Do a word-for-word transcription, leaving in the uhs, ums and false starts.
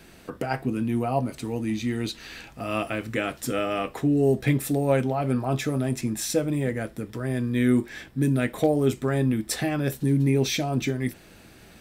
back with a new album after all these years. Uh, I've got uh, cool Pink Floyd live in Montreux nineteen seventy. I got the brand new Midnight Callers, brand new Tanith, new Neil Schon Journey.